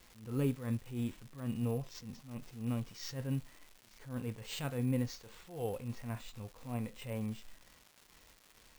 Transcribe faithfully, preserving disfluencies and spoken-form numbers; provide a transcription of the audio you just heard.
the Labour M P for Brent North since nineteen ninety-seven. He's currently the Shadow Minister for International Climate Change.